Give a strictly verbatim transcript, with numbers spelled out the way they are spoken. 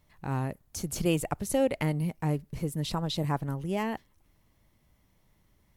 uh, to today's episode, and I, his neshama should have an aliyah.